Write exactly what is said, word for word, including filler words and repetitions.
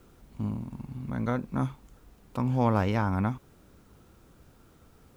อืมมันก็เนาะต้องโฮหลายอย่างอะเนาะ